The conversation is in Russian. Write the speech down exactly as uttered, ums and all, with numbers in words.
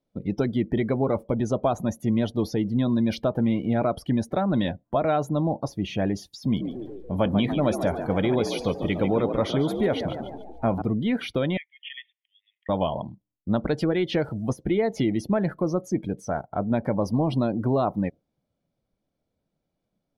Итоги переговоров по безопасности между Соединенными Штатами и арабскими странами по-разному освещались в СМИ. В одних новостях говорилось, что переговоры прошли успешно, а в других, что они окончились провалом. На противоречиях в восприятии весьма легко зациклиться, однако, возможно, главный